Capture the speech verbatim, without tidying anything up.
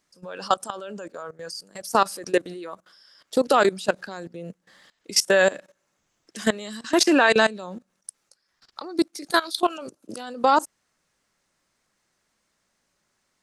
böyle hatalarını da görmüyorsun. Hepsi affedilebiliyor. Çok daha yumuşak kalbin. İşte hani her şey lay lay lom. Ama bittikten sonra yani bazı